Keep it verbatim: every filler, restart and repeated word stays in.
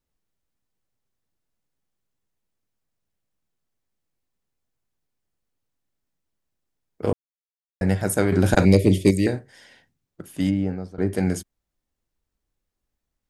يعني حسب اللي خدناه في الفيزياء، في نظرية النسبة.